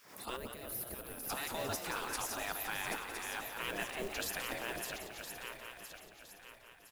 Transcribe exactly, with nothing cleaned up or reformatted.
The full account of the affair and an interesting